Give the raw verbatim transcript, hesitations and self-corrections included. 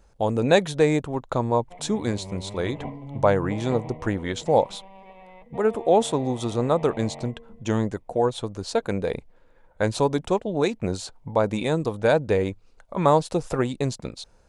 On the next day it would come up two instants late by reason of the previous loss. But it also loses another instant during the course of the second day, and so the total lateness by the end of that day amounts to three instants.